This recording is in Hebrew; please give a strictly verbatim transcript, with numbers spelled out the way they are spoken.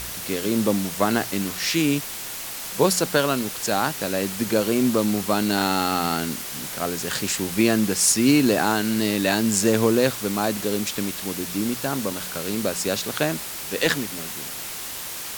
אתגרים במובן האנושי, בוא ספר לנו קצת על האתגרים במובן ה... נקרא לזה חישובי הנדסי, לאן, לאן זה הולך ומה האתגרים שאתם מתמודדים איתם במחקרים, בעשייה שלכם, ואיך מתמודדים.